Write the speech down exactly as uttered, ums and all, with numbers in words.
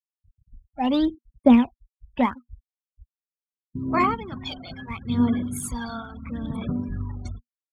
Ready, set, go. We're having a picnic right now and it's so good.